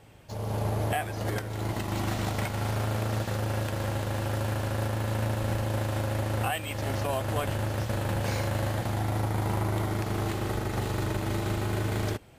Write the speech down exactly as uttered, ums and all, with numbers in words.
atmosphere. I need to install a collection system.